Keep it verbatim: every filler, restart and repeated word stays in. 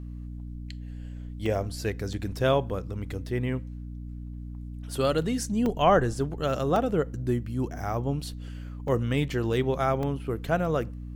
Yeah, I'm sick, as you can tell, but let me continue. So out of these new artists, a lot of their debut albums or major label albums were kind of like